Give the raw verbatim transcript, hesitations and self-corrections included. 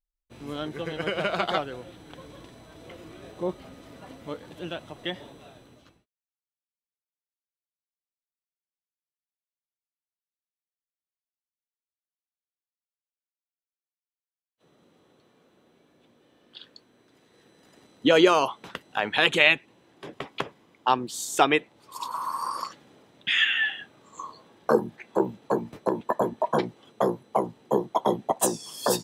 이번엔 좀 이거 그렇게 하자고. 꼭. 뭐 일단 갈게. Yo yo, I'm Hellcat. I'm Summit.